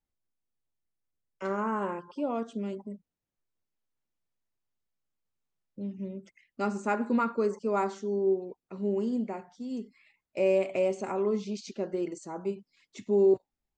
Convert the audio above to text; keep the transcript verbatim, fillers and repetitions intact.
Ah, que ótimo. Uhum. Nossa, sabe que uma coisa que eu acho ruim daqui é é essa a logística dele, sabe? Tipo,